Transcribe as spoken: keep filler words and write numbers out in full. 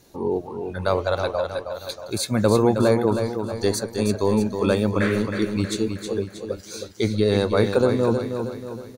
वो डंडा वगैरह लगा होता है। तो इसमें डबल रोप लाइट होगी, देख सकते हैं ये दोनों गोलाइयाँ बनी हुई हैं, एक नीचे एक ये वाइट कलर में होगी